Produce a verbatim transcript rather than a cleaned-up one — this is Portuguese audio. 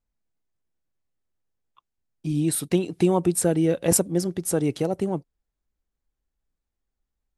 E isso, tem, tem uma pizzaria, essa mesma pizzaria aqui, ela tem uma